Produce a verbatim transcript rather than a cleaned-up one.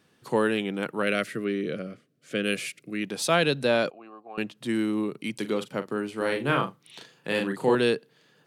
recording, and that right after we uh, finished, we decided that we were going to do Eat the Ghost Peppers right now and record it